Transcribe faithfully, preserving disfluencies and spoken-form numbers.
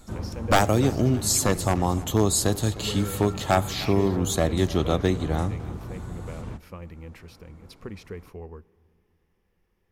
برای اون سه تا مانتو سه تا کیف و کفش و روسری جدا بگیرم؟